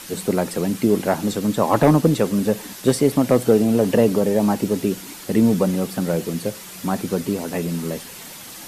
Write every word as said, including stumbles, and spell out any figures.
जस्तो लाग्छ भने त्यो राख्न सक्नुहुन्छ, हटाउन पनि सक्नुहुन्छ। जस्तै यसमा टच गरिदिनुलाई ड्र्याग गरेर माथिपट्टि रिमुभ भन्ने अप्सन रहेको हुन्छ, माथिपट्टि हटाइदिनुलाई